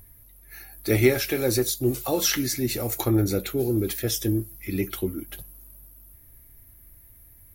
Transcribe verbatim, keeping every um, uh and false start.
Der Hersteller setzt nun ausschließlich auf Kondensatoren mit festem Elektrolyt.